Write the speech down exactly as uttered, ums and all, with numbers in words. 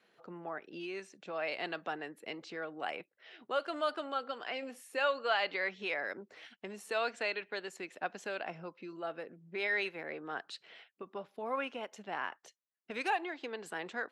More ease, joy, and abundance into your life. Welcome, welcome, welcome. I'm so glad you're here. I'm so excited for this week's episode. I hope you love it very, very much. But before we get to that, have you gotten your human design chart